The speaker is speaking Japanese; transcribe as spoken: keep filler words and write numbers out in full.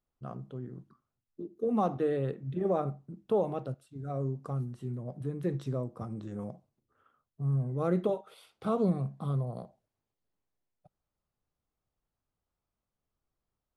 なんというか、ここまでではとはまた違う感じの、全然違う感じの、うん、割と多分あの